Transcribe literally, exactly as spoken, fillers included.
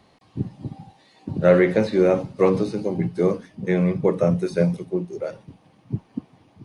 La rica ciudad pronto se convirtió en un importante centro cultural.